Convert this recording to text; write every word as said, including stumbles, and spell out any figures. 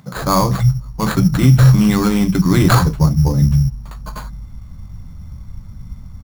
South was a deep smearing into Greece at one point.